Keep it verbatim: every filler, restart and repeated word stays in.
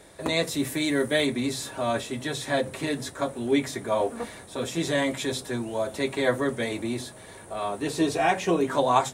Nancy feed her babies. Uh, she just had kids a couple of weeks ago, so she's anxious to uh, take care of her babies. Uh, this is actually colostrum.